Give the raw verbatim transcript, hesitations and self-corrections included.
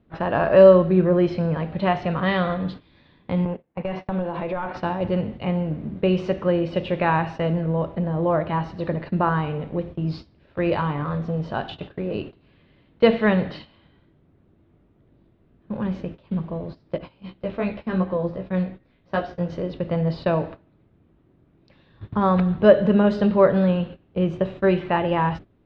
Uh, it'll be releasing like potassium ions, and I guess some of the hydroxide, and, and basically citric acid and, and the lauric acids are going to combine with these free ions and such to create different, I don't want to say chemicals, different chemicals, different substances within the soap. Um, but the most importantly is the free fatty acid.